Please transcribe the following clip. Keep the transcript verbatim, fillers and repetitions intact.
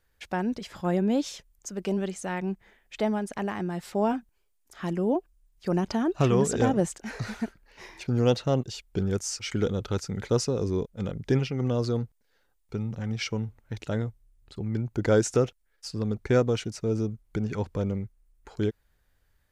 Spannend, ich freue mich. Zu Beginn würde ich sagen, stellen wir uns alle einmal vor. Hallo, Jonathan. Hallo, schön, dass du ja. da bist. Ich bin Jonathan, ich bin jetzt Schüler in der dreizehnten Klasse, also in einem dänischen Gymnasium. Bin eigentlich schon recht lange so MINT begeistert. Zusammen mit Peer beispielsweise bin ich auch bei einem Projekt